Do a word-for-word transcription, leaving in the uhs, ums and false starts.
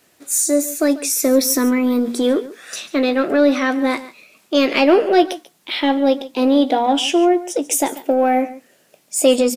It's just like so summery and cute, and I don't really have that. And I don't like have like any doll shorts except for Sage's